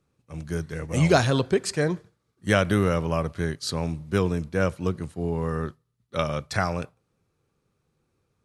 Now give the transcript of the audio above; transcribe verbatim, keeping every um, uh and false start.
I'm good there. But and you got hella picks, Ken. Yeah, I do have a lot of picks. So I'm building depth, looking for uh, talent.